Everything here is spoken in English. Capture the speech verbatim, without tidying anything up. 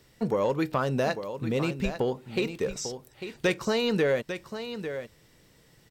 In the world, we find that world, we many, find people that many people hate this. Hate they claim they're they claim they're